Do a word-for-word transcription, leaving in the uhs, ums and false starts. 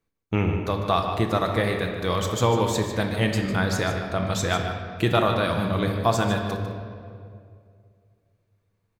mm. tota, kitara kehitetty? Olisiko se ollut sitten ensimmäisiä tämmöisiä kitaroita, joihin oli asennettu